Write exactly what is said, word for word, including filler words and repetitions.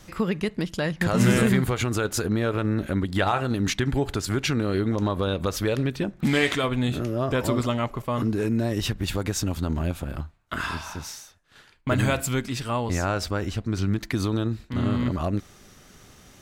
Korrigiert mich gleich. Kasi ist auf jeden Fall schon seit mehreren ähm, Jahren im Stimmbruch. Das wird schon ja irgendwann mal was werden mit dir. Nee, glaube ich nicht. Ja, der Zug ist lange abgefahren. Und, äh, nee, ich, hab, ich war gestern auf einer Maifeier. Das ist, Man ähm, hört es wirklich raus. Ja, es war, ich habe ein bisschen mitgesungen mhm. äh, am Abend.